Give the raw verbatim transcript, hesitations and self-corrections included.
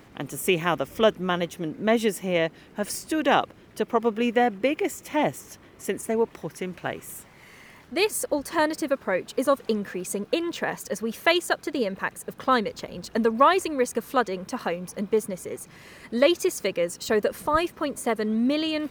and to see how the flood management measures here have stood up to probably their biggest test since they were put in place. This alternative approach is of increasing interest as we face up to the impacts of climate change and the rising risk of flooding to homes and businesses. Latest figures show that five point seven million